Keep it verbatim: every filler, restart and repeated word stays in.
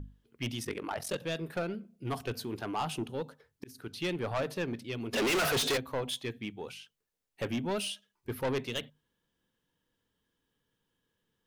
Wie diese gemeistert werden können, noch dazu unter Margendruck, diskutieren wir heute mit Ihrem Unternehmerversteher-Coach Dirk Wiebusch. Herr Wiebusch, bevor wir direkt